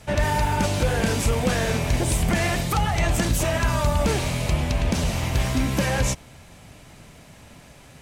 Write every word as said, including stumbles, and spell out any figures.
What happens when the Spitfire's in town?